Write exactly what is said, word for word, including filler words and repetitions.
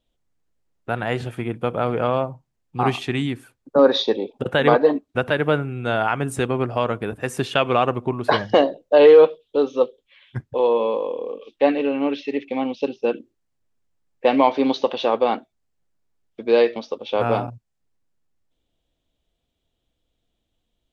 ده انا عايشه في جلباب قوي، اه. نور اه، الشريف. نور الشريف. ده تقريبا وبعدين ده تقريبا عامل زي باب الحاره كده، تحس الشعب العربي كله سامع. ايوه بالظبط. وكان له نور الشريف كمان مسلسل كان معه فيه مصطفى شعبان، في بداية مصطفى شعبان. اه.